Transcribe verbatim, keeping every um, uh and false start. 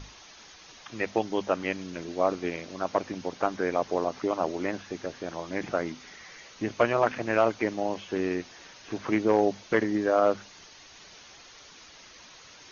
me pongo también en el lugar de una parte importante de la población abulense, castellanoleonesa y, y española en general, que hemos eh, sufrido pérdidas